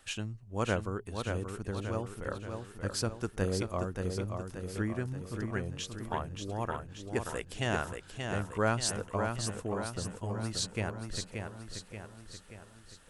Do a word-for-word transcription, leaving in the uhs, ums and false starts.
whatever is made for their welfare, except that they are given the freedom of the range to find water, if they can, and grass that often affords them only scant pickings.